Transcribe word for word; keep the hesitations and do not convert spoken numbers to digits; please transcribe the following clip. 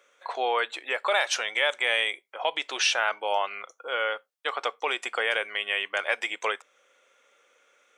hogy ugye Karácsony Gergely habitusában, gyakorlatilag politikai eredményeiben, eddigi politikai